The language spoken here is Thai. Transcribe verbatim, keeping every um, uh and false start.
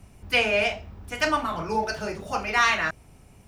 เจ๊เจ๊จะมาเหมารวมกระเทยทุกคนไม่ได้นะ